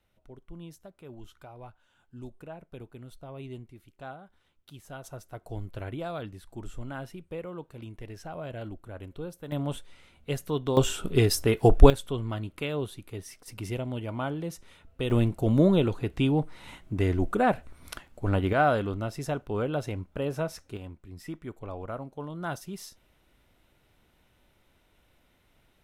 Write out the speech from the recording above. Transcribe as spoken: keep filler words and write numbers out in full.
oportunista que buscaba lucrar, pero que no estaba identificada, quizás hasta contrariaba el discurso nazi, pero lo que le interesaba era lucrar. Entonces tenemos estos dos este, opuestos maniqueos, y que si, si quisiéramos llamarles, pero en común el objetivo de lucrar. Con la llegada de los nazis al poder, las empresas que en principio colaboraron con los nazis